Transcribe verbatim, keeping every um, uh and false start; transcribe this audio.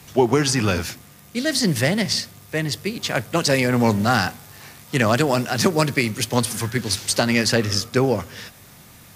Well, where does he live? He lives in Venice, Venice Beach. I'm not telling you any more than that. You know, I don't want, I don't want to be responsible for people standing outside his door.